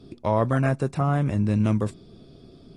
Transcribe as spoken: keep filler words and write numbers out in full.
Auburn at the time, and then number